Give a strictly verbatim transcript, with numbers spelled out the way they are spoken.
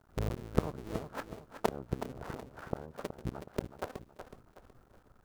Jean Rios, quinze mille cent cinq mathématiques.